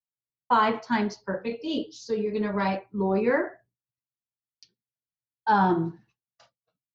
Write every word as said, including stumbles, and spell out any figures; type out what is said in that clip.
five times perfect each. So you're going to write lawyer, um,